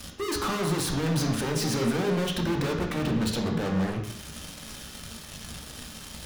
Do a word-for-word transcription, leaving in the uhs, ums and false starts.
These causeless whims and fancies are very much to be deprecated, Mister Montgomery.